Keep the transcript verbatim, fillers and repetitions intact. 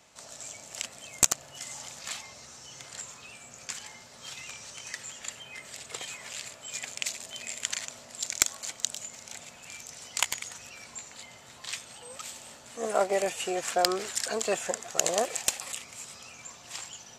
And I'll get a few from a different plant.